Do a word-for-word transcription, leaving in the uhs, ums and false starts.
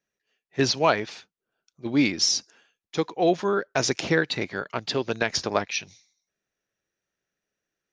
His wife, Louise, took over as a caretaker until the next election.